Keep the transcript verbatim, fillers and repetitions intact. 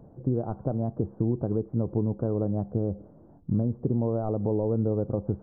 Ak tam nejaké sú, tak väčšinou ponúkajú len nejaké mainstreamové alebo low-endové procesory.